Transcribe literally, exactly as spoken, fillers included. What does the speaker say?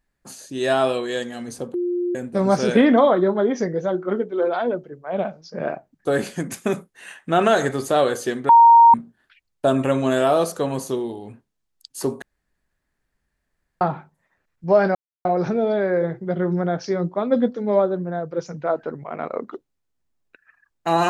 demasiado bien a mis apellidos. Toma Entonces, sí, no, ellos me dicen que es alcohol que te lo dan de primera, o sea, estoy... No, no, es que tú sabes, siempre tan remunerados como su, su... ah, bueno, hablando de, de remuneración, ¿cuándo es que tú me vas a terminar de presentar a tu hermana, loco?